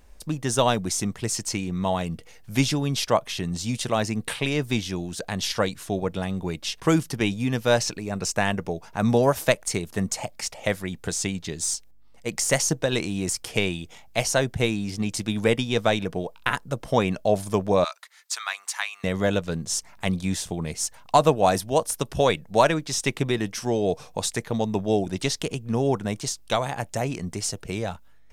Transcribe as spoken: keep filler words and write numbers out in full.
be designed with simplicity in mind. Visual instructions utilising clear visuals and straightforward language proved to be universally understandable and more effective than text-heavy procedures. Accessibility is key. S O Ps need to be ready available at the point of the work to maintain their relevance and usefulness. Otherwise, what's the point? Why do we just stick them in a drawer or stick them on the wall? They just get ignored and they just go out of date and disappear.